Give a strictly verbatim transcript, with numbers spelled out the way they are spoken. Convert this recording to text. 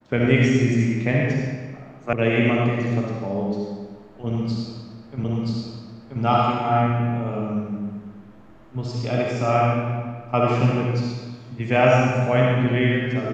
beim nächsten, den sie kennt, oder jemand, dem sie vertraut. Und im, und im Nachhinein, ähm, muss ich ehrlich sagen, habe ich schon mit diversen Freunden geredet.